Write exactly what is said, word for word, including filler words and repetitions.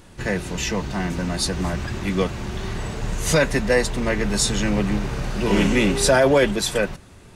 Okay, for a short time, then I said, "My, you got thirty days to make a decision what you do with me." So I wait with thirty.